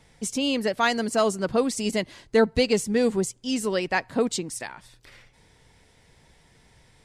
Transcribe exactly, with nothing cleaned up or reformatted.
These teams that find themselves in the postseason, their biggest move was easily that coaching staff.